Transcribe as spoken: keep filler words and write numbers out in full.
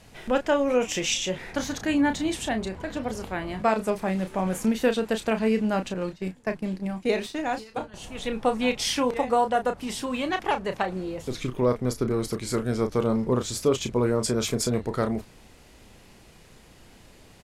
Bo to uroczyście. Troszeczkę inaczej niż wszędzie, także bardzo fajnie. Bardzo fajny pomysł. Myślę, że też trochę jednoczy ludzi w takim dniu. Pierwszy raz na świeżym powietrzu, pogoda dopisuje, naprawdę fajnie jest. Od kilku lat miasto Białystok jest organizatorem uroczystości polegającej na święceniu pokarmów.